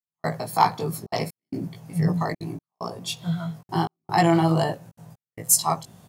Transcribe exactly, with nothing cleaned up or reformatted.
part, a fact of life if you're partying in college. Uh-huh. Um, I don't know that it's talked